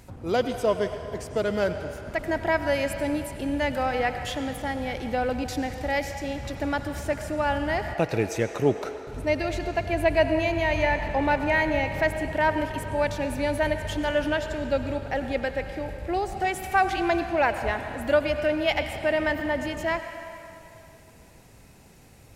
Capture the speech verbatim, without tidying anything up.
lewicowych eksperymentów. Tak naprawdę jest to nic innego jak przemycanie ideologicznych treści czy tematów seksualnych. Patrycja Kruk. Znajdują się tu takie zagadnienia jak omawianie kwestii prawnych i społecznych związanych z przynależnością do grup L G B T Q plus. To jest fałsz i manipulacja. Zdrowie to nie eksperyment na dzieciach,